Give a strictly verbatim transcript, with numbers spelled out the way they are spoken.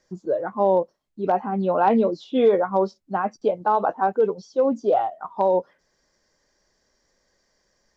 子，然后你把它扭来扭去，然后拿剪刀把它各种修剪，然后